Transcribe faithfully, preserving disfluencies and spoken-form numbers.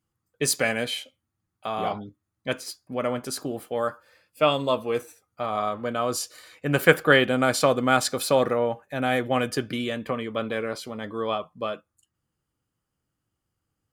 is Spanish. Um, yeah. That's what I went to school for. Fell in love with uh, when I was in the fifth grade, and I saw The Mask of Zorro, and I wanted to be Antonio Banderas when I grew up, but